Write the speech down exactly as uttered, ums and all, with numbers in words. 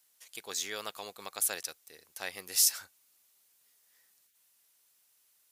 結構重要な科目任されちゃって大変でした